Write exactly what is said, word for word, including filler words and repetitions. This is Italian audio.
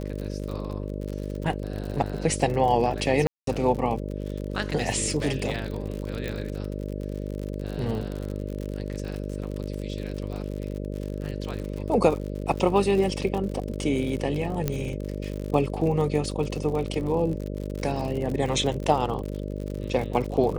Che testo... Ma, eh, ma questa è nuova, cioè io non lo sapevo proprio. Ma anche è assurdo. Belli, eh, comunque, devo dire la verità. Eh, mm. Anche se sarà un po' difficile trovarli. Ah, ne ho trovati un po'. Comunque, a proposito di altri cantanti italiani, qualcuno che ho ascoltato qualche volta è Adriano Celentano. Cioè, qualcuno.